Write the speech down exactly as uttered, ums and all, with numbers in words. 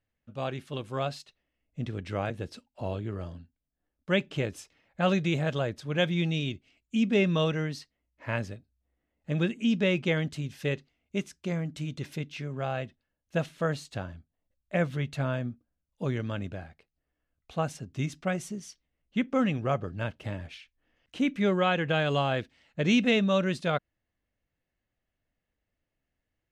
a body full of rust into a drive that's all your own. Brake kits, L E D headlights, whatever you need, eBay Motors has it. And with eBay Guaranteed Fit, it's guaranteed to fit your ride the first time, every time, or your money back. Plus, at these prices, you're burning rubber, not cash. Keep your ride or die alive at ebay motors dot com.